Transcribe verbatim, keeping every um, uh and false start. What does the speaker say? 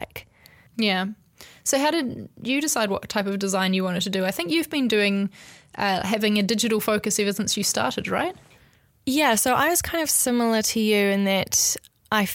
Yeah. So how did you decide what type of design you wanted to do? I think you've been doing, uh, having a digital focus ever since you started, right? Yeah, so I was kind of similar to you in that I